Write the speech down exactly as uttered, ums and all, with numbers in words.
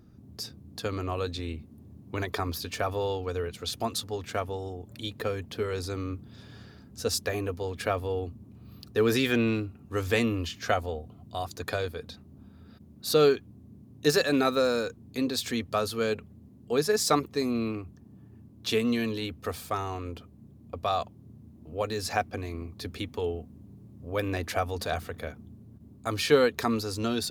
terminology when it comes to travel, whether it's responsible travel, eco-tourism, sustainable travel. There was even revenge travel after COVID. So is it another industry buzzword, or is there something genuinely profound about what is happening to people when they travel to Africa? I'm sure it comes as no